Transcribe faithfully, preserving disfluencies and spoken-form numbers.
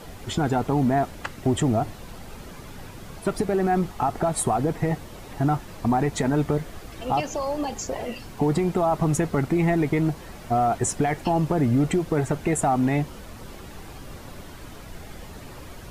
पूछना चाहता हूँ, मैं पूछूंगा। सबसे पहले मैम आपका स्वागत है है ना हमारे चैनल पर। Thank you so much sir. Coaching तो आप हमसे पढ़ती हैं, लेकिन आ, इस प्लेटफॉर्म पर यूट्यूब पर सबके सामने